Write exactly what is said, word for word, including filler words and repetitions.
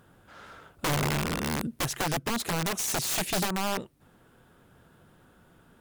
Euh, parce que je pense qu'à l'inverse, c'est suffisamment